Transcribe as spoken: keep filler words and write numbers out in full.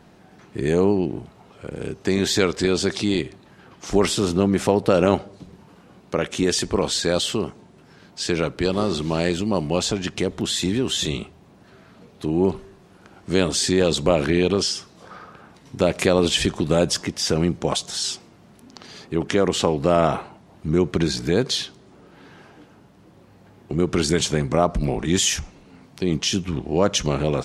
eu eh, tenho certeza que forças não me faltarão para que esse processo seja apenas mais uma amostra de que é possível, sim, tu vencer as barreiras daquelas dificuldades que te são impostas. Eu quero saudar o meu presidente, o meu presidente da Embrapa, Maurício. Tenho tido ótima relação